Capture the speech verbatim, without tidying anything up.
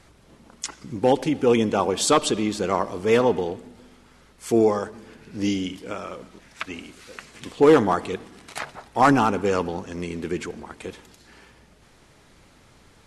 multi-billion dollar subsidies that are available for the uh, the employer market are not available in the individual market.